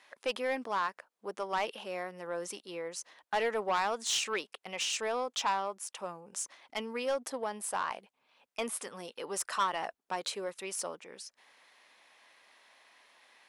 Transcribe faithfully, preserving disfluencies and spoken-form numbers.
figure in black, with the light hair and the rosy ears, uttered a wild shriek in a shrill child's tones, and reeled to one side. Instantly it was caught up by two or three soldiers.